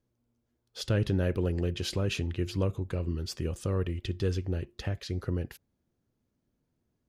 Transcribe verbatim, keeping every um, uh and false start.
State-enabling legislation gives local governments the authority to designate tax increment